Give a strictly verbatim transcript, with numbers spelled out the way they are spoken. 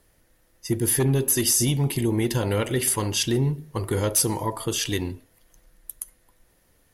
Sie befindet sich sieben Kilometer nördlich von Žilin und gehört zum Okres Žilin.